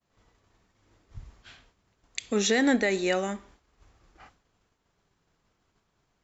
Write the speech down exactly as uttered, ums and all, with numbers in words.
уже надоело